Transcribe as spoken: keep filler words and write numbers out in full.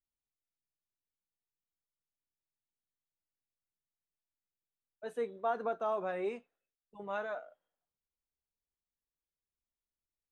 बस एक बात बताओ भाई, तुम्हारा